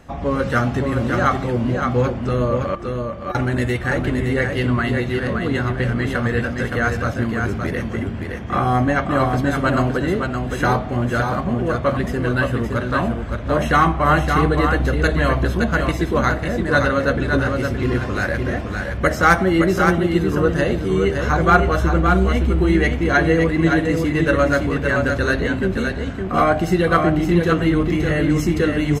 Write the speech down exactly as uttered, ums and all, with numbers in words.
आप जानते भी होंगे, आप तो बहुत मैंने देखा है कि मीडिया के नुमाइंदे जो है वो यहाँ पे हमेशा मेरे दफ्तर के आसपास में मौजूद भी रहते हैं। मैं अपने ऑफिस में सुबह नौ बजे शाम पहुँच जाता हूँ और पब्लिक से मिलना शुरू करता हूँ और शाम पाँच छह बजे तक जब तक मैं ऑफिस हूँ हर किसी को हक है, मेरा दरवाजा बिल्कुल दरवाजा के लिए खुला रहता है। बट साथ में ये भी समझने की जरूरत है कि हर बार पॉसिबल बात नहीं है कि कोई व्यक्ति आ जाए और इमीडिएटली सीधे दरवाजा खोल के अंदर चला जाए, क्योंकि किसी जगह पे मीटिंग चल रही होती है, वीसी चल रही